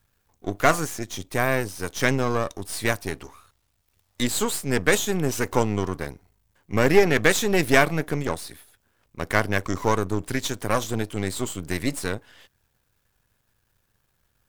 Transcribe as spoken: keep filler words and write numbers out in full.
Оказа се, че тя е заченала от Святия Дух. Исус не беше незаконно роден. Мария не беше невярна към Йосиф. Макар някои хора да отричат раждането на Исус от девица,